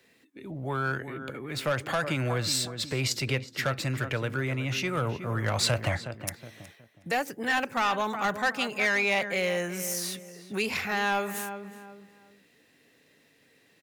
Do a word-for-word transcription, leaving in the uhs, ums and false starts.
Were, as far as parking, was space to get trucks in for delivery any issue, or, or were you all set there? That's not a problem. Our parking area is, we have